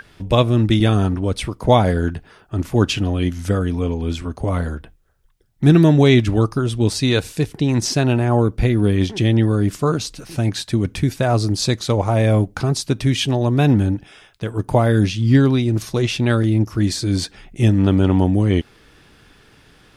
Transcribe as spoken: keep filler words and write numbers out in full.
Above and beyond what's required, unfortunately, very little is required. Minimum wage workers will see a fifteen cent an hour pay raise January first, thanks to a two thousand six Ohio constitutional amendment that requires yearly inflationary increases in the minimum wage.